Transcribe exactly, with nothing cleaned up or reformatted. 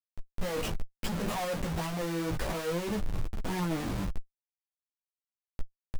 like, people call it the binary code, um,